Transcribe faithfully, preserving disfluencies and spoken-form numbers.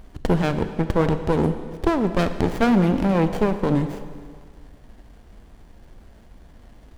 to have it, reported Billy, still with that disarming airy cheerfulness.